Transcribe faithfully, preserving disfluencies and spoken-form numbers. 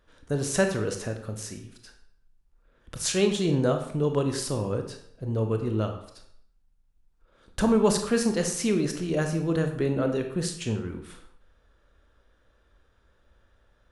than the satirist had conceived. But strangely enough, nobody saw it and nobody laughed. Tommy was christened as seriously as he would have been under a Christian roof.